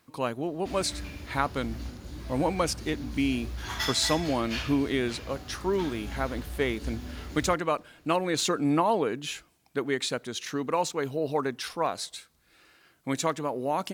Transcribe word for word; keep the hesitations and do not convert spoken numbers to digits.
look like? What, what must happen, or what must it be for someone who is uh, truly having faith? And we talked about not only a certain knowledge that we accept as true, but also a wholehearted trust. And we talked about walking